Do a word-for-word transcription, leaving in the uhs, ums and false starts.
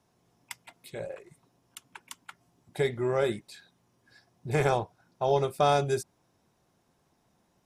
Okay. Okay, great. Now I want to find this